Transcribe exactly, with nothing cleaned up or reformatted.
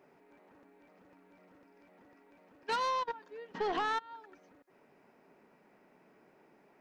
No, my beautiful house!